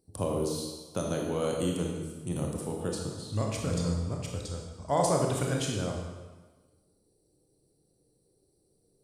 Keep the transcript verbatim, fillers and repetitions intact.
pose than they were even, you know, before Christmas. Much better, much better. Ours have a different entry now.